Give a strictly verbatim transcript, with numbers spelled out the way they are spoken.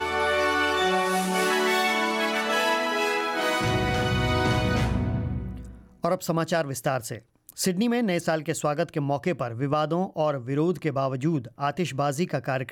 और अब समाचार विस्तार से। सिडनी में नए साल के स्वागत के मौके पर विवादों और विरोध के बावजूद आतिशबाजी का कार्यक्रम